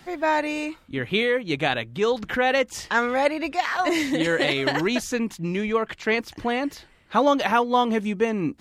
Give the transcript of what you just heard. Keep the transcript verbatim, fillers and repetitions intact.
Everybody. You're here. You got a guild credit. I'm ready to go. You're a recent New York transplant. How long? How long have you been